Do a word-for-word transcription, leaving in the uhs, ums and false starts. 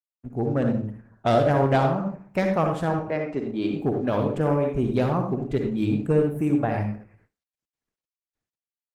của mình. Ở đâu đó, các con sông đang trình diễn cuộc nổi trôi thì gió cũng trình diễn cơn phiêu bạt.